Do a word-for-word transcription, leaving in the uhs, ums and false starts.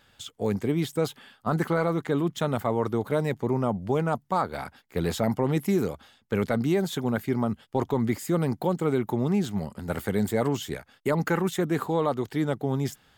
o entrevistas han declarado que luchan a favor de Ucrania por una buena paga que les han prometido, pero también, según afirman, por convicción en contra del comunismo, en referencia a Rusia. Y aunque Rusia dejó la doctrina comunista